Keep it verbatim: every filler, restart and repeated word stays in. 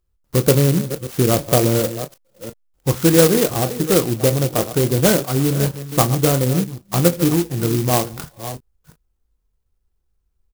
ප්‍රථමයෙන් සිරස්තල ඔස්ට්‍රේලියාවේ ආර්ථික උද්දමන තත්ත්වය ගැන I M F සංවිධානයෙන් අනතුරු එළවීමක්.